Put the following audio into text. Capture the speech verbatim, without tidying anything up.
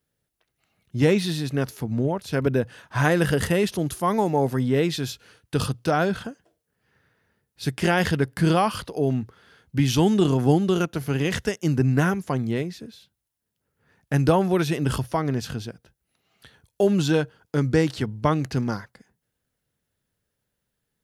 Jezus is net vermoord. Ze hebben de Heilige Geest ontvangen om over Jezus te getuigen. Ze krijgen de kracht om bijzondere wonderen te verrichten in de naam van Jezus. En dan worden ze in de gevangenis gezet. Om ze een beetje bang te maken.